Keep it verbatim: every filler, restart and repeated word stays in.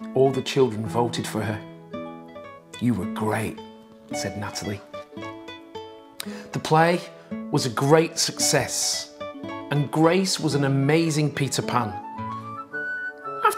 All the children voted for her. You were great, said Natalie. The play was a great success, and Grace was an amazing Peter Pan.